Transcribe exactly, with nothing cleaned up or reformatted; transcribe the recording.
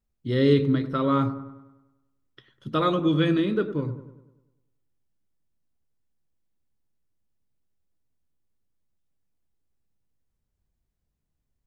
E aí, como é que tá lá? Tu tá lá no governo ainda, pô?